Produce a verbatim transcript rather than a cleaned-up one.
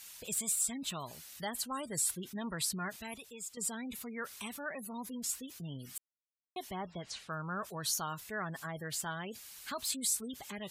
is essential. That's why the Sleep Number Smart Bed is designed for your ever-evolving sleep needs. A bed that's firmer or softer on either side helps you sleep at a